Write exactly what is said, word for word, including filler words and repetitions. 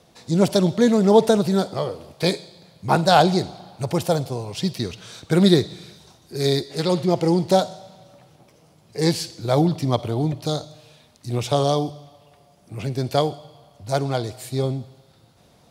Y no está en un pleno y no vota, no tiene nada. No, usted manda a alguien, no puede estar en todos los sitios. Pero mire, eh, es la última pregunta, es la última pregunta y nos ha dado, nos ha intentado dar una lección